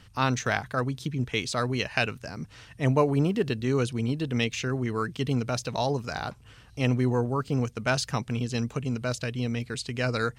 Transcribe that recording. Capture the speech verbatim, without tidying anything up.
on track? Are we keeping pace? Are we ahead of them? And what we needed to do is we needed to make sure we were getting the best of all of that, and we were working with the best companies and putting the best idea makers together